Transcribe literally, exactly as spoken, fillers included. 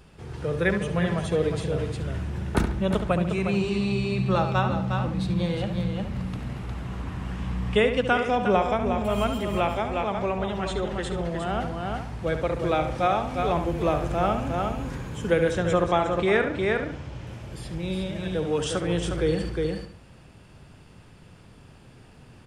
Door trim semuanya masih original. Ini untuk ban kiri belakang kondisinya ya. Oke, kita ke belakang, teman-teman. Di belakang lampu-lampunya masih oke semua. Wiper belakang, lampu belakang, sudah ada sensor parkir. Sini ada washernya juga ya.